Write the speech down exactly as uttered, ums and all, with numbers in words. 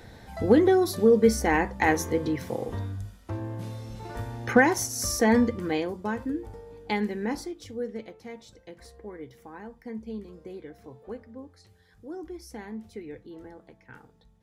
Windows will be set as the default. Press Send Mail button, and the message with the attached exported file containing data for QuickBooks will be sent to your email account.